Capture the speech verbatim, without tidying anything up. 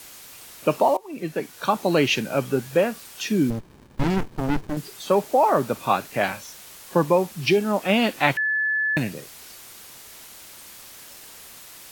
The following is a compilation of the best two listens so far of the podcast for both general and academic candidates.